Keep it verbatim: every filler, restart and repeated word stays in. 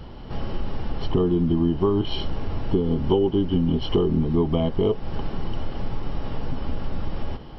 starting to reverse the voltage, and it's starting to go back up.